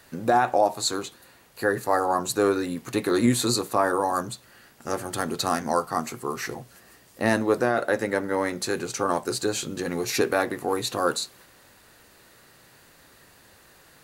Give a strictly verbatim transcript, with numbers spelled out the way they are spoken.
combat officers carry firearms, though the particular uses of firearms uh, from time to time are controversial. And with that, I think I'm going to just turn off this disingenuous shitbag before he starts.